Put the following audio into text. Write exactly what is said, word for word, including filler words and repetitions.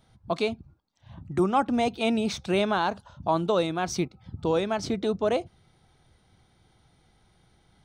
okay do not make any stray mark on the OMR sheet तो OMR sheet ऊपर